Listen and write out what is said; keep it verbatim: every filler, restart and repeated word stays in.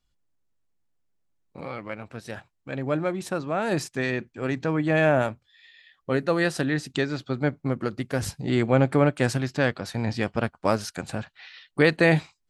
Ah, bueno, pues ya. Bueno, igual me avisas, va. Este, ahorita voy a, ahorita voy a salir, si quieres, después me, me platicas. Y bueno, qué bueno que ya saliste de vacaciones ya para que puedas descansar. Cuídate.